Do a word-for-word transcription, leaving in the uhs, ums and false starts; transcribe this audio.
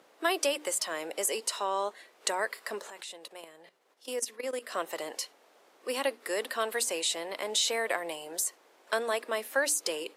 My date this time is a tall, dark-complexioned man. He is really confident. We had a good conversation and shared our names. Unlike my first date,